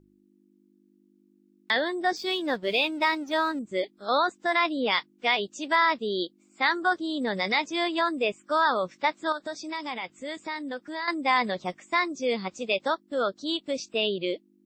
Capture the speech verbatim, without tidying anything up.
ラウンド首位のブレンダン・ジョーンズ、オーストラリアがいちバーディー、さんボギーのななじゅうよんでスコアをふたつ落としながら通算ろくアンダーのひゃくさんじゅうはちでトップをキープしている。